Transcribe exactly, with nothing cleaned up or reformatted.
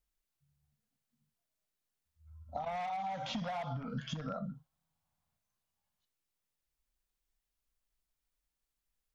Ah, que irado, que irado.